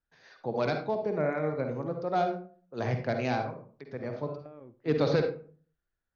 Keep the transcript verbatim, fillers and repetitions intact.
Como eran copias, no eran el organismo electoral, las escanearon y tenían fotos. Ah, ok. Entonces,